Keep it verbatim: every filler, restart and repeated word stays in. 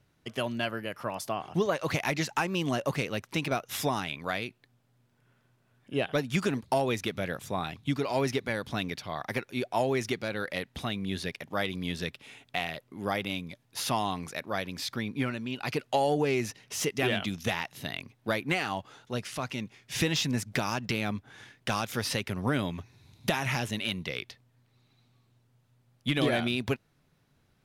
Like they'll never get crossed off. Well, like, okay, I just, I mean, like, okay, like think about flying, right? Yeah. But you can always get better at flying. You could always get better at playing guitar. I could you always get better at playing music, at writing music, at writing songs, at writing scream. You know what I mean? I could always sit down yeah. and do that thing. Right now, like fucking finishing this goddamn godforsaken room, that has an end date. You know yeah. what I mean? But